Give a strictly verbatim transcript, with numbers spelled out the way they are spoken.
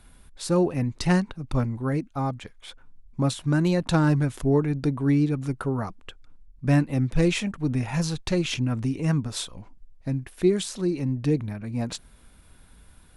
so intent upon great objects, must many a time have thwarted the greed of the corrupt, been impatient with the hesitation of the imbecile, and fiercely indignant against